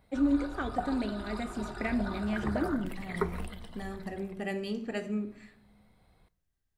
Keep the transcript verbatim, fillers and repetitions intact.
Faz muita falta também o exercício pra mim, né? Me ajuda muito. É, não, pra mim, pra mim, pra mim